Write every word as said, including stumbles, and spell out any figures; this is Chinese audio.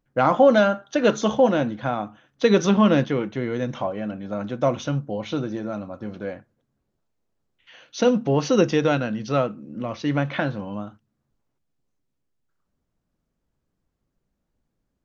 然后呢，这个之后呢，你看啊，这个之后呢就就有点讨厌了，你知道吗？就到了升博士的阶段了嘛，对不对？升博士的阶段呢，你知道老师一般看什么吗？